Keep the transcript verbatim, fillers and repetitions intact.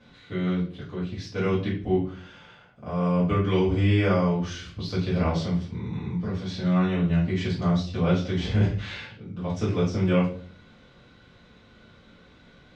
takových stereotypů byl dlouhý a už v podstatě hrál jsem profesionálně od nějakých šestnácti let, takže dvacet let jsem dělal